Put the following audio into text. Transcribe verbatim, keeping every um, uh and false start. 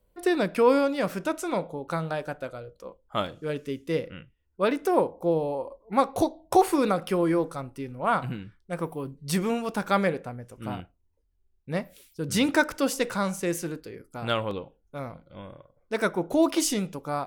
っていうのは教養にはふたつのこう考え方があると言われていて、はいうん、割とこう、まあ、こ古風な教養観っていうのは、うん、なんかこう自分を高めるためとか、うんね、人格として完成するというか、なるほど、うんうん、だからこう好奇心とか